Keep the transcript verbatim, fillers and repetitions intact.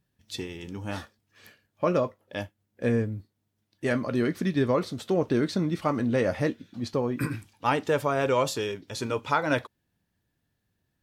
til nu her. Hold op. Ja. Øhm, jamen, og det er jo ikke, fordi det er voldsomt stort. Det er jo ikke sådan ligefrem en lagerhal, vi står i. Nej, derfor er det også, øh, altså når pakkerne er